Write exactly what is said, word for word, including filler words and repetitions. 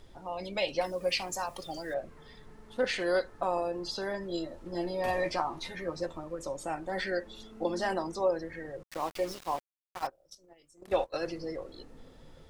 然后你每一站都会上下不同的人。确实，呃，随着你年龄越来越长，确实有些朋友会走散，但是我们现在能做的就是主要珍惜好的现在已经有的这些友谊。